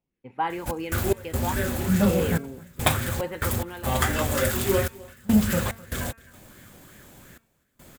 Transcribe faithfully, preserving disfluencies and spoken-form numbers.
de varios gobiernos de izquierda, eh, después del retorno a la